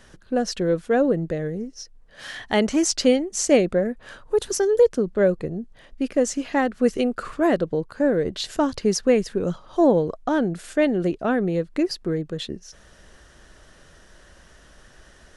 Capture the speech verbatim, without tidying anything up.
a cluster of rowan berries, and his tin sabre, which was a little broken, because he had with incredible courage fought his way through a whole unfriendly army of gooseberry bushes.